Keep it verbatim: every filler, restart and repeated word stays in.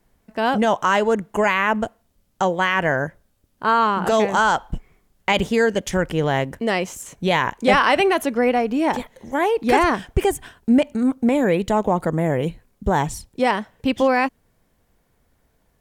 up? No, I would grab a ladder, ah, go okay. up, adhere the turkey leg. Nice. Yeah. Yeah, if, I think that's a great idea. Yeah, right? Yeah. Because Ma- Mary, dog walker Mary, bless. Yeah. People were asking.